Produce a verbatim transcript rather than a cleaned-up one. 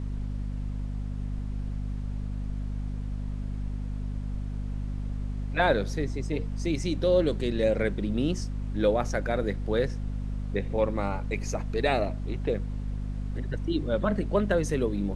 Claro, sí, sí, sí. Sí, sí, todo lo que le reprimís lo va a sacar después de forma exasperada, ¿viste? Es así. Aparte, ¿cuántas veces lo vimos?